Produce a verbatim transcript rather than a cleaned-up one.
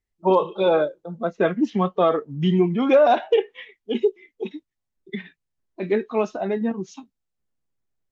bawa ke tempat servis motor bingung juga. Agak kalau seandainya rusak